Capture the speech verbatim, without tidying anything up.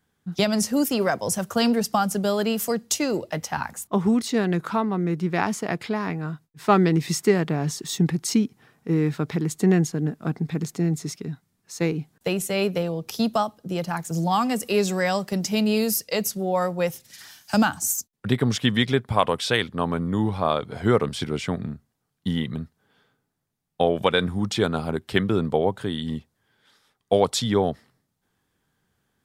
Yemen's Houthi rebels have claimed responsibility for two attacks. Og Houthierne kommer med diverse erklæringer for at manifestere deres sympati øh, for palæstinenserne og den palæstinensiske sag. They say they will keep up the attacks as long as Israel continues its war with Hamas. Og det kan måske virke lidt paradoksalt, når man nu har hørt om situationen i Yemen, og hvordan Houthierne har kæmpet en borgerkrig i over ti år.